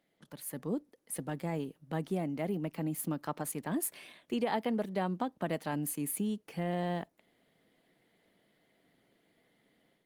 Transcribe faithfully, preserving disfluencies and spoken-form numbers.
tersebut sebagai bahagian dari mekanisme kapasitas tidak akan berdampak pada transisi ke